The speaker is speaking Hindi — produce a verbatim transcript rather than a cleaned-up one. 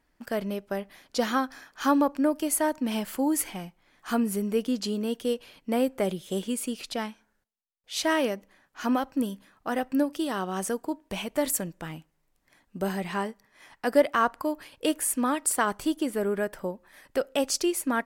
करने पर, जहाँ हम अपनों के साथ महफूज हैं, हम जिंदगी जीने के नए तरीके ही सीख जाएं। शायद हम अपनी और अपनों की आवाज़ों को बेहतर सुन पाएं। बहरहाल, अगर आपको एक स्मार्ट साथी की ज़रूरत हो तो एच टी स्मार्ट